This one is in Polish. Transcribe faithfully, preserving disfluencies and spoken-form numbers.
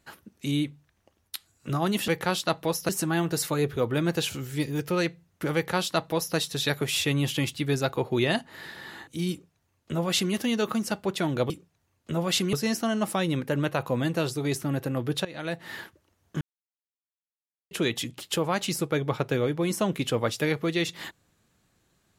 I no oni, każda postać, wszyscy mają te swoje problemy, też tutaj prawie każda postać też jakoś się nieszczęśliwie zakochuje i no właśnie mnie to nie do końca pociąga, bo no właśnie mnie, z jednej strony no fajnie, ten metakomentarz, z drugiej strony ten obyczaj, ale czuję ci, kiczowaci superbohaterowie, bo oni są kiczowaci, tak jak powiedziałeś,